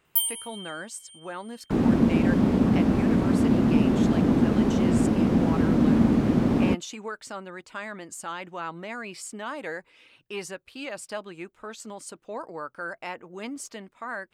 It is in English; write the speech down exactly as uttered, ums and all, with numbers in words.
Practical nurse, wellness coordinator at University Gage Lake Villages in Waterloo. And she works on the retirement side, while Mary Snyder is a P S W personal support worker at Winston Park